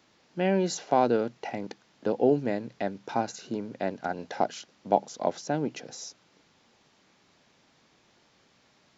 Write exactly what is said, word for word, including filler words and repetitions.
Mary's father thanked the old man and passed him an untouched box of sandwiches